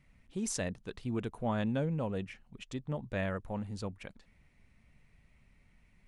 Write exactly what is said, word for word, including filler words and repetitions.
He said that he would acquire no knowledge which did not bear upon his object.